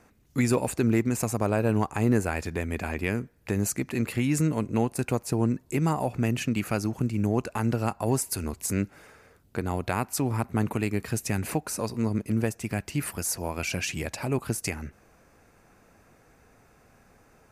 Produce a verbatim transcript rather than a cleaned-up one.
Wie so oft im Leben ist das aber leider nur eine Seite der Medaille, denn es gibt in Krisen und Notsituationen immer auch Menschen, die versuchen, die Not anderer auszunutzen. Genau dazu hat mein Kollege Christian Fuchs aus unserem Investigativressort recherchiert. Hallo Christian.